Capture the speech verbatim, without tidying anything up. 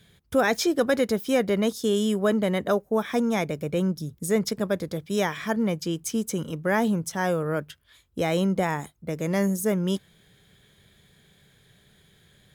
To a ci gaba da tafiyar da nake yi wanda na ɗauko hanya daga Dangi, zan ci gaba da tafiya har na je titin Ibrahim Tayo Road, yayin da daga nan zan miƙe